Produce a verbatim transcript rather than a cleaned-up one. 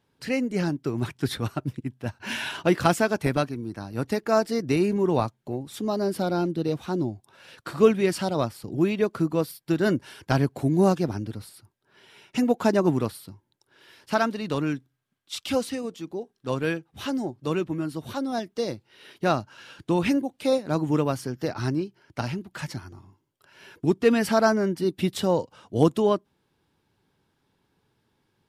트렌디한 또 음악도 좋아합니다. 이 가사가 대박입니다. 여태까지 내 힘으로 왔고 수많은 사람들의 환호, 그걸 위해 살아왔어. 오히려 그것들은 나를 공허하게 만들었어. 행복하냐고 물었어. 사람들이 너를 시켜 세워주고 너를 환호, 너를 보면서 환호할 때 야, 너 행복해? 라고 물어봤을 때 아니, 나 행복하지 않아. 뭐 때문에 살았는지 비춰 어두웠